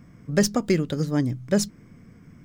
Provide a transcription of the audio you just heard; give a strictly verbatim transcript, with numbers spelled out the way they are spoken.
Bez papíru takzvaně. Bez